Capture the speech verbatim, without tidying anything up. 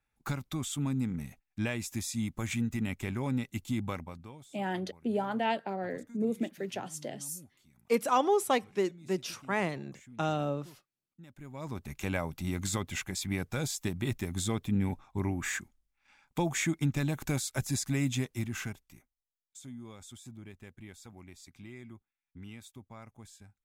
kartu su manimi leistis į pažintinę kelionę iki Barbados. And beyond that, our movement for justice. It's almost like the, the trend of... Neprivalote keliauti į egzotiškas vietas, stebėti egzotinių rūšių. Paukščių intelektas atsiskleidžia ir iš arti. Su juo susidurėte prie savo lesyklėlių, miestų parkuose,